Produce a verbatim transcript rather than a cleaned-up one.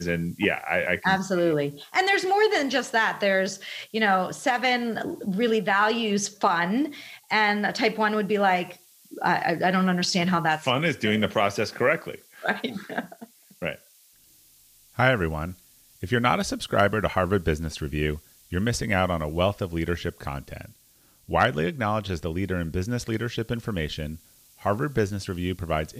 And yeah, I, I can absolutely. And there's more than just that. There's, you know, seven really values fun, and a type one would be like, I, I don't understand how that's fun is doing the process correctly. Right. Right. Hi, everyone. If you're not a subscriber to Harvard Business Review, you're missing out on a wealth of leadership content. Widely acknowledged as the leader in business leadership information, Harvard Business Review provides